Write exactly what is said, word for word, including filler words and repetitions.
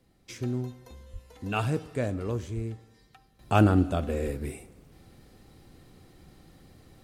Na hebkém loži Anantadévy.